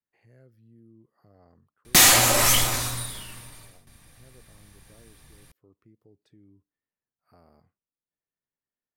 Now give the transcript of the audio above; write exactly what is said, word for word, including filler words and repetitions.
have you um, create, um, have it on the Dyers Guild for people to uh,